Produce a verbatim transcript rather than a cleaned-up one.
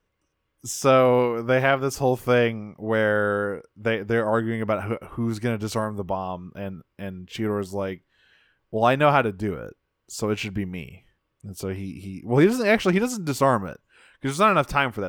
So they have this whole thing where they, they're arguing about who, who's going to disarm the bomb. And, and Chidor's like, well, I know how to do it, so it should be me. And so he, he well, he doesn't actually, he doesn't disarm it because there's not enough time for that.